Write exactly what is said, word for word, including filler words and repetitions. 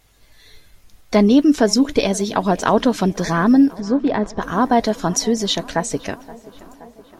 Daneben versuchte er sich auch als Autor von Dramen sowie als Bearbeiter französischer Klassiker.